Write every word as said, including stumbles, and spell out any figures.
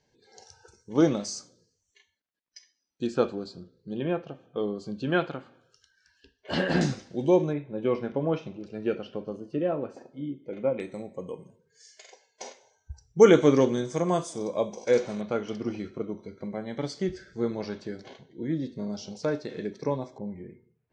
Вынос пятьдесят восемь миллиметров, э, сантиметров. Удобный, надежный помощник, если где-то что-то затерялось и так далее и тому подобное. Более подробную информацию об этом, а также других продуктах компании Proskit вы можете увидеть на нашем сайте электронов точка ком точка ю а.